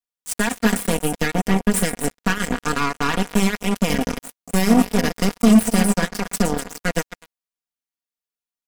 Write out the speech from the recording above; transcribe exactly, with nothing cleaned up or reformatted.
Start by saving thirty-three percent with Prime on our body care and candles. Then get a fifteen step bunch of tools for the